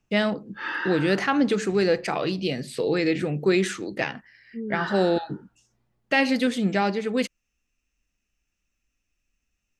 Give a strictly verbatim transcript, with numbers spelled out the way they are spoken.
因为我觉得他们就是为了找一点所谓的这种归属感，嗯、然后，但是就是你知道，就是为